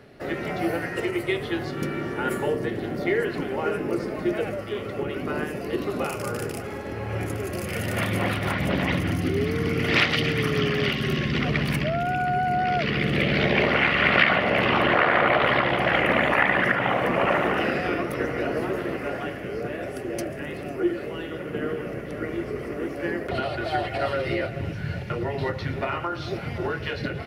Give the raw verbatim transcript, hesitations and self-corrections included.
fifty-two hundred cubic inches on both engines here as we want to listen to the B twenty-five Mitchell Bomber. As we cover the, uh, the World War Two bombers, we're just a